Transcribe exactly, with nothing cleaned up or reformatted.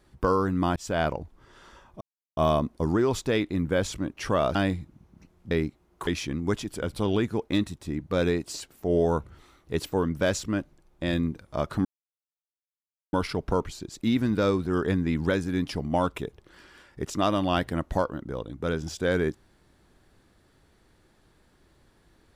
burr in my saddle. Um, a real estate investment trust, a creation, which it's, it's a legal entity, but it's for it's for investment and uh, commercial purposes. Even though they're in the residential market, it's not unlike an apartment building, but instead it